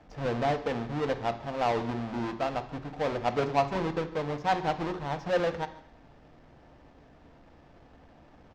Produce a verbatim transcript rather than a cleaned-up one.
เชิญได้เต็มที่นะครับทั้งเรายินดีต้อนรับทุกคนเลยครับโดยเฉพาะช่วงนี้เป็นโปรโมชั่นครับคุณลูกค้าเชิญเลยครับ